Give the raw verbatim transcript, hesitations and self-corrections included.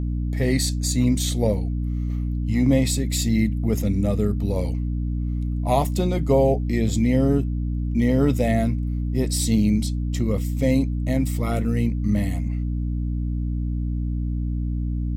pace seems slow, you may succeed with another blow. Often the goal is nearer, nearer than it seems to a faint and flattering man.